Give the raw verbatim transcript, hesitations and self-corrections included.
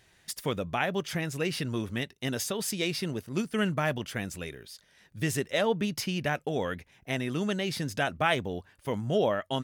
For the Bible Translation Movement in association with Lutheran Bible Translators. Visit L B T dot org and illuminations dot bible for more on